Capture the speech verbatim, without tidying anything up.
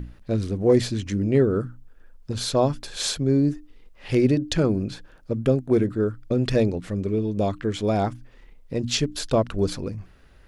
As the voices drew nearer, the soft, smooth, hated tones of Dunk Whitaker untangled from the little doctor's laugh, and Chip stopped whistling.